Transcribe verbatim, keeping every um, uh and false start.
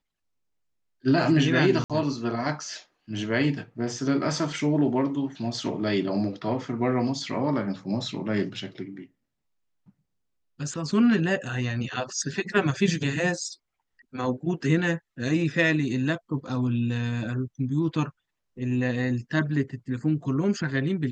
لا مش بعيد بعيدة عن. خالص، بالعكس مش بعيدة، بس للأسف شغله برضه في مصر قليل، هو متوفر بره مصر اه لكن في مصر قليل بشكل كبير. بس أظن لا، يعني أصل فكرة ما فيش جهاز موجود هنا أي فعلي، اللابتوب أو ال- الكمبيوتر، ال- التابلت، التليفون، كلهم شغالين